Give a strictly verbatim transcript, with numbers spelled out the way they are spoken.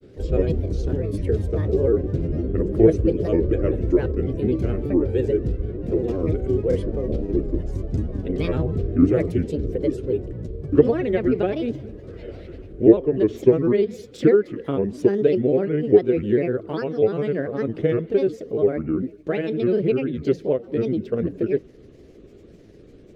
Sign at sirens church dot org. And of course, we'd love to have you drop in anytime for a visit to learn and worship along with us. And now, here's our teaching for this week. Good morning, everybody. Welcome to Sunrise Church on Sunday morning, whether you're online or on campus, or you're brand new here, you just walked in and you're trying to figure